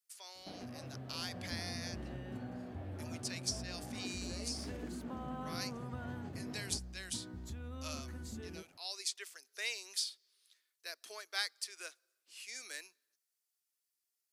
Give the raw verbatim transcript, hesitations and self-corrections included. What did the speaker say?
phone and the iPad, and we take selfies, right? And there's there's um, you know, all these different things that point back to the human